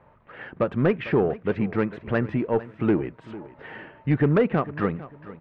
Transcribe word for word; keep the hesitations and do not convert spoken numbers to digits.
But make sure that he drinks plenty of fluids. You can make up drink